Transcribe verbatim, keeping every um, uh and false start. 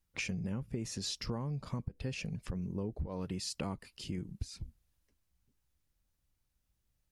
now faces strong competition from low-quality stock cubes.